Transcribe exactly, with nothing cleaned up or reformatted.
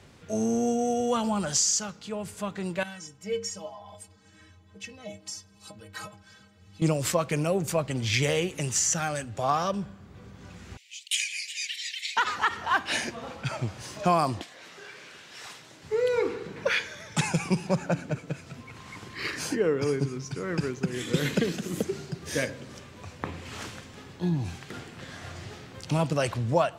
Oh, I want to suck your fucking guys' dicks off. What's your names? I'll be cool. You don't fucking know fucking Jay and Silent Bob? Tom. You got really into the story for a second there. Okay. Ooh. I'll be like, what?